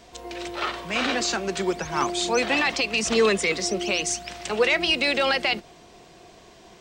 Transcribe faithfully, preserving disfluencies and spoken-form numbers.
Maybe it has something to do with the house. Well, you better not take these new ones in, just in case. And whatever you do, don't let that